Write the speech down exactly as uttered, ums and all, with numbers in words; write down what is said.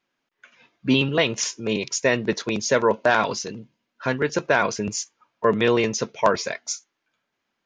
Beam lengths may extend between several thousand, hundreds of thousands, or millions of parsecs.